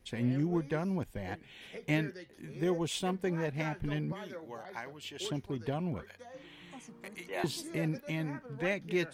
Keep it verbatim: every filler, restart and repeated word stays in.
and you were done with that. And there was something that happened in me where I was just simply done with it. Is, and, and that gets